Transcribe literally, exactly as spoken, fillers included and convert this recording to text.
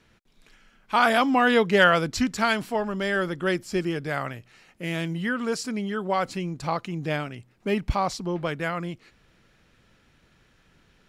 Hi, I'm Mario Guerra, the two-time former mayor of the great city of Downey. And you're listening, you're watching Talking Downey, made possible by Downey.